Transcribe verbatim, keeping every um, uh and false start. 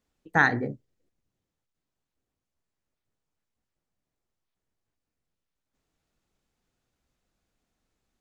Itália.